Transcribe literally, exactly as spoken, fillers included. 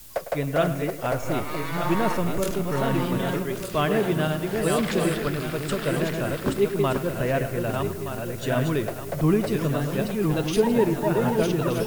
केंद्रांचे आरसे विना संपर्क प्रणालीमध्ये पाण्याविना स्वयंचलितपणे स्वच्छ करण्याचा एक मार्ग तयार केला आहे, ज्यामुळे धुळीची समस्या लक्षणीयरित्या हाताळली जाऊ